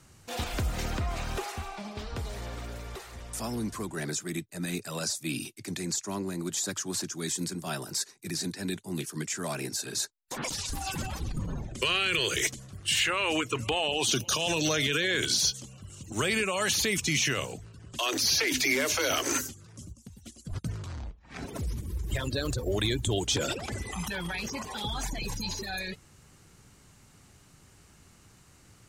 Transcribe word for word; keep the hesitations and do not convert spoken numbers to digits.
Following program is rated M A L S V. It contains strong language, sexual situations, and violence. It is intended only for mature audiences. Finally, show with the balls to call it like it is. Rated R Safety Show on Safety F M. Countdown to audio torture. The Rated R Safety Show.